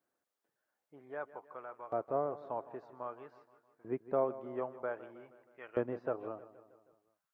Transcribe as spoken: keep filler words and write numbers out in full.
Il y a pour collaborateurs son fils Maurice, Victor-Guillaume Barrier et René Sergent.